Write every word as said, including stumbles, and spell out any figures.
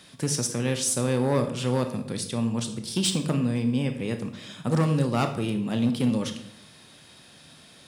ты составляешь своего животного. То есть он может быть хищником, но имея при этом огромные лапы и маленькие ножки.